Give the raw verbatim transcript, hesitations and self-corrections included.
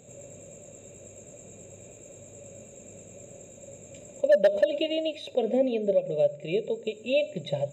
હવે દખલગીરીની સ્પર્ધાની અંદર આપણે વાત કરીએ તો કે એક જાત